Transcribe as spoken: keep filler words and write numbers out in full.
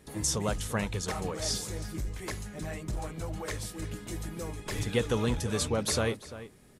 and select Frank as a voice. To get the link to this website,